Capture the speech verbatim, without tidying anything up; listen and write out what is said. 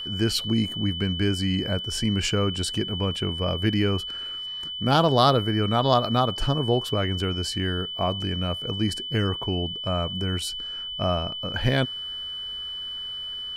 This week we've been busy at the SEMA show, just getting a bunch of uh, videos. Not a lot of video, not a lot, not a ton of Volkswagens there this year. Oddly enough, at least air cooled. Uh, there's uh, a hand.